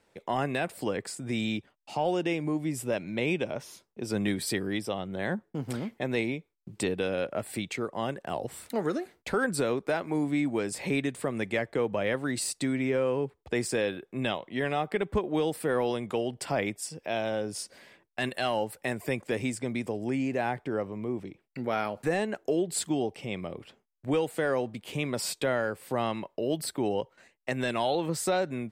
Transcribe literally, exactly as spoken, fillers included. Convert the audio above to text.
on Netflix, the Holiday Movies That Made Us is a new series on there. Mm-hmm. And they did a, a feature on Elf. Oh, really? Turns out that movie was hated from the get-go by every studio. They said, no, you're not going to put Will Ferrell in gold tights as an elf and think that he's going to be the lead actor of a movie. Wow. Then Old School came out. Will Ferrell became a star from Old School, and then all of a sudden,